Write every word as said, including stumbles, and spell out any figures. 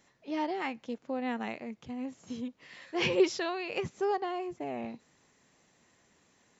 ya then I kaypoh then I'm like uh can I see then he show me it's so nice eh